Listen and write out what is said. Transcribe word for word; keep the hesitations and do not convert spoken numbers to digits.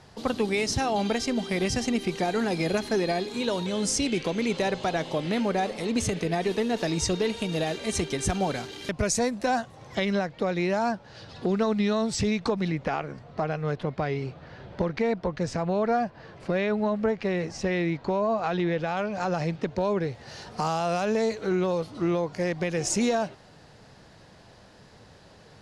Portuguesa, hombres y mujeres se significaron la Guerra Federal y la Unión Cívico-Militar para conmemorar el bicentenario del natalicio del general Ezequiel Zamora. Se presenta en la actualidad una unión cívico-militar para nuestro país. ¿Por qué? Porque Zamora fue un hombre que se dedicó a liberar a la gente pobre, a darle lo, lo que merecía.